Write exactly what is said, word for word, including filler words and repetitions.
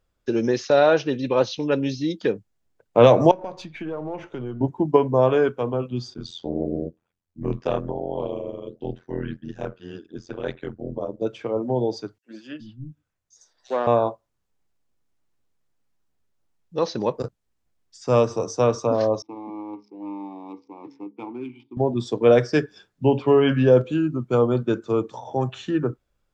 C'est le message, les vibrations de la musique? Alors moi particulièrement, je connais beaucoup Bob Marley et pas mal de ses sons, notamment euh, Don't Worry, Be Happy. Et c'est vrai que bon bah naturellement dans cette musique, Mhm. ça, Non, c'est moi. ça, ça, ça, ça, ça, ça, ça- ça permet justement de se relaxer. Don't Worry, Be Happy, de permettre d'être tranquille